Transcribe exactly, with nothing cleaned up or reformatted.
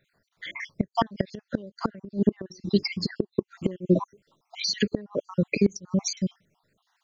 yatangaje ko yakoranye n'ubuyobozi bw'icyo gihugu kugira ngo hashyirweho amabwiriza mashya